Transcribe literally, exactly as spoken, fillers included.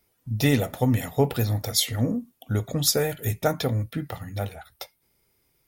Dès la première représentation, le concert est interrompu par une alerte.